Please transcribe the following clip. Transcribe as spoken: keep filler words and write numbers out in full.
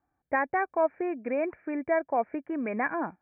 Tata coffee grand filter coffee ᱠᱤ ᱢᱮᱱᱟᱜᱼᱟ?